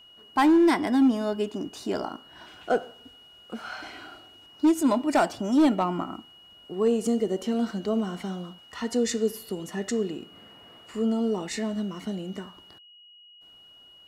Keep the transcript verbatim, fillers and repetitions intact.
把你奶奶的名额给顶替了。呃，你怎么不找婷婷帮忙？我已经给她添了很多麻烦了，她就是个总裁助理，不能老是让她麻烦领导。